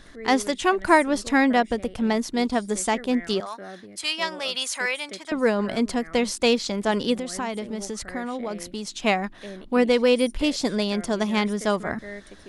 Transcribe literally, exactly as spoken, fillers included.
As the trump card was turned up at the commencement of the second deal, two young ladies hurried into the room and took their stations on either side of Missus Colonel Wugsby's chair, where they waited patiently until the hand was over.